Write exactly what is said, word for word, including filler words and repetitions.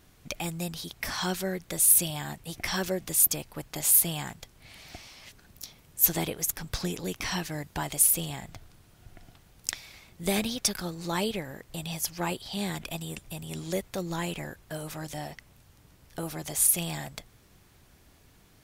and then he covered the sand. He covered the stick with the sand so that it was completely covered by the sand. Then he took a lighter in his right hand and he and he lit the lighter over the over the sand.